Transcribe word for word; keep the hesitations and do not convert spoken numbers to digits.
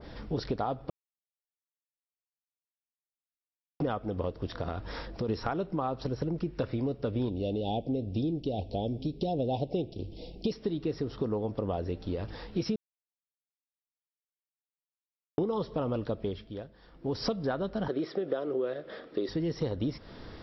उस किताब में आपने बहुत कुछ कहा। तो रिसालत में आप सल्लल्लाहु अलैहि वसल्लम की तफ़हीम व तबीन, यानी आपने दीन के अहकाम की क्या वजाहतें की, किस तरीके से उसको लोगों पर वाज़े किया, इसी उस पर अमल का पेश किया, वो सब ज़्यादातर हदीस में बयान हुआ है। तो इस वजह से हदीस